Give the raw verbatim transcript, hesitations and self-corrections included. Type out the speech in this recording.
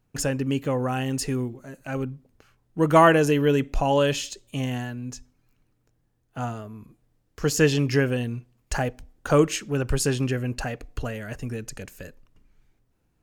alongside D'Amico Ryans, who I would regard as a really polished and um, precision-driven type coach with a precision-driven type player. I think that it's a good fit.